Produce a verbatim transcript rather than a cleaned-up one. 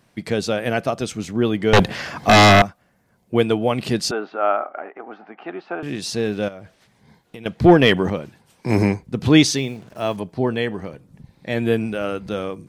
because, uh, and I thought this was really good. Uh, when the one kid says, uh, it was the kid who said it, he said, uh, in a poor neighborhood, mm-hmm. the policing of a poor neighborhood. And then uh, the